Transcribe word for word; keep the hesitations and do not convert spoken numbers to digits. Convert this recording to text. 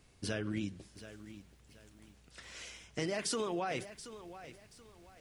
as I read. As I read. As I read. An excellent wife